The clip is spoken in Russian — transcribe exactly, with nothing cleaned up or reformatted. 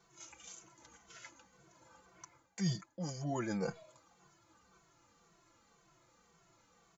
ты уволена